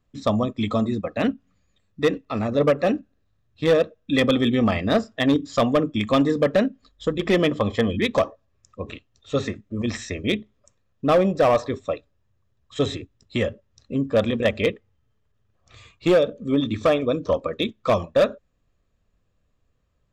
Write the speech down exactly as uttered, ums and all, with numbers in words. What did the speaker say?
someone click on this button, then another button, here label will be minus, and if someone click on this button, so decrement function will be called. Okay, so see, we will save it. Now in JavaScript five, so see here in curly bracket, here we will define one property counter.